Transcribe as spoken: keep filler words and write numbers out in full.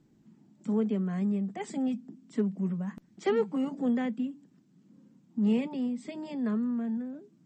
도대 많이 따생이 좀 굴바 제목 구육군다디 얘니 생이 남만은